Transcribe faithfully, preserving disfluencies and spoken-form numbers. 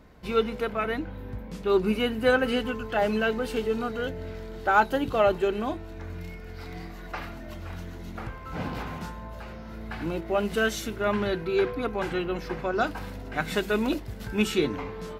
ভিজিয়েও দিতে পারেন। তো ভিজিয়ে দিতে গেলে যেহেতু একটু টাইম লাগবে, সেই জন্য তাড়াতাড়ি করার জন্য আমি পঞ্চাশ গ্রাম ডিএপি আর পঞ্চাশ গ্রাম সুফলা একসাথে আমি মিশিয়ে নেব।